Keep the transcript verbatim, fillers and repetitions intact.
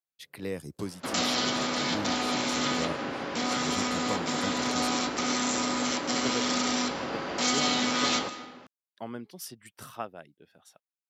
clair et positif. En même temps, c'est du travail de faire ça.